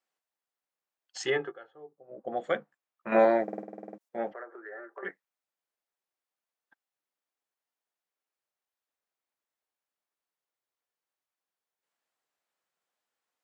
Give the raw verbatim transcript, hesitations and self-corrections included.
Sí, en tu caso, ¿cómo cómo fue? ¿Cómo cómo fueron tus días en el colegio?